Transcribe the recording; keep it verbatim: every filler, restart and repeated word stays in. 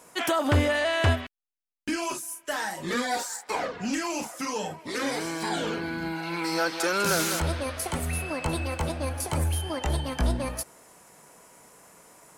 over here. New style, new style, new flow, new flow. Me I tell them.